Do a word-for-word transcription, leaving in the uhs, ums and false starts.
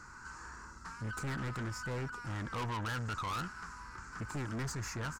You can't make a mistake and over-rev the car. You can't miss a shift.